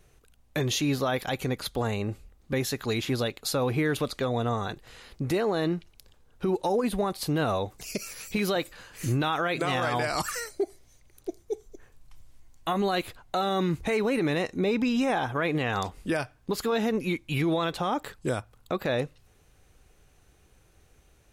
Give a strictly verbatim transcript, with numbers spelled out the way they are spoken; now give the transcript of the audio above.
And she's like, I can explain. Basically, she's like, so here's what's going on. Dylan, who always wants to know, he's like, not right not now. Not right now. I'm like, um, hey, wait a minute. Maybe, yeah, right now. Yeah. Let's go ahead and... You, you want to talk? Yeah. Okay.